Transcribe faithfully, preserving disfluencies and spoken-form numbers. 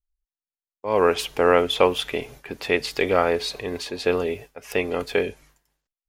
Boris Berezovsky could teach the guys in Sicily a thing or two.